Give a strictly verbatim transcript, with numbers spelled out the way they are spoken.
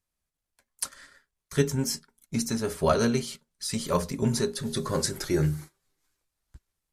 Drittens ist es erforderlich, sich auf die Umsetzung zu konzentrieren.